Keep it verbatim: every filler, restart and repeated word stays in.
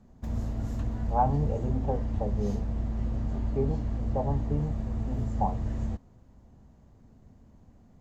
Running a limited schedule, finish seventeenth in points.